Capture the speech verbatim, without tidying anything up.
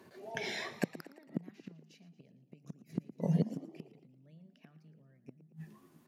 The current national champion Big Leaf Maple is located in Lane County, Oregon.